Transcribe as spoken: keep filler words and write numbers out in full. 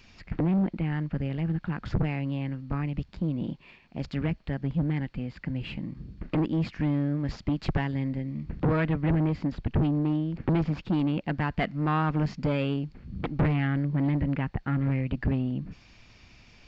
and then went down for the eleven o'clock swearing-in of Barney Bikini as director of the Humanities Commission. In the East Room, a speech by Lyndon, a word of reminiscence between me and Missus Keeney about that marvelous day at Brown when Lyndon got the honorary degree.